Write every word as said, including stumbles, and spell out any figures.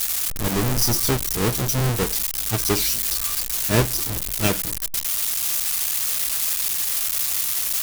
Mein Lieblingsdistrikt sollte schon weg. Hauptstadt. Herbst und Knappen.